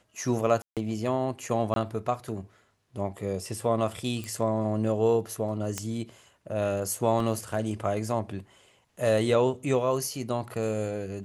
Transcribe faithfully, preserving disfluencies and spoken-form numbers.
Tu ouvres la télévision, tu en vois un peu partout. Donc, euh, c'est soit en Afrique, soit en Europe, soit en Asie, euh, soit en Australie, par exemple. Euh, Il y a au- il y aura aussi donc euh,